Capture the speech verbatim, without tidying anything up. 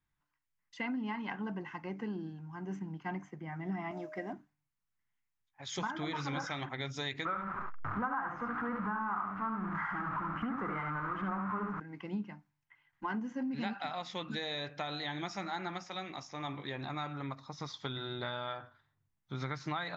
شامل يعني اغلب الحاجات المهندس الميكانيكس بيعملها يعني وكده. بعد السوفت ما ويرز مثلا خلصت. وحاجات زي كده. لا لا، السوفت وير ده اصلا كمبيوتر يعني ملوش علاقه خالص بالميكانيكا. مهندس الميكانيكا لا اقصد آه، تعال- يعني مثلا انا مثلا اصلا انا ب- يعني انا قبل ما اتخصص في ال- في الذكاء الصناعي